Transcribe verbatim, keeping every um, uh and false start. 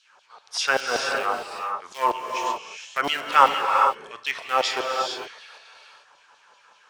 cenę za wolność. Pamiętamy o tych naszych